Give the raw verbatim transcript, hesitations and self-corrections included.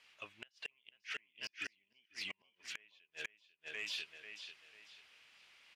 of nesting in trees is unique among Asian, Asian, Asian, Asian, Asian.